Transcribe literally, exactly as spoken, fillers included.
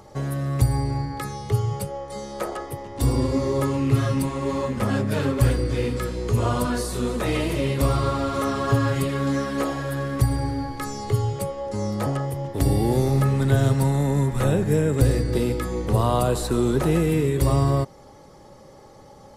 Vasudeva.